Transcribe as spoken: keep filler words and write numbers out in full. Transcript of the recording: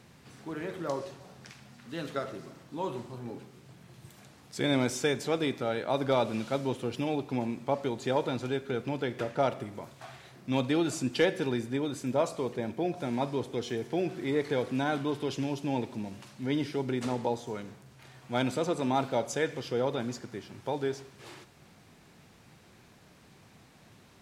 kur ir iekļauti dienas kārtībā. Lūdzu, uzmūgu. Cienījamais sēdes vadītāji atgādina, ka atbilstoši nolikumam papildus jautājums var iekļaut noteiktā kārtībā. No divdesmit četri līdz divdesmit astotajam punktam atbilstošie punkti ir iekļauti neatbilstoši mūsu nolikumam. Viņi šobrīd nav balsojumi. Vai nu sasaucam ārkārtas sēdi par šo jautājumu izskatīšanu? Paldies!